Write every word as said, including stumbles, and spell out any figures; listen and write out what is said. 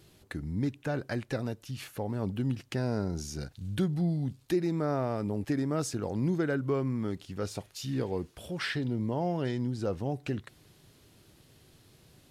Métal alternatif formé en deux mille quinze. Debout, Téléma. Donc Téléma, c'est leur nouvel album qui va sortir prochainement et nous avons quelques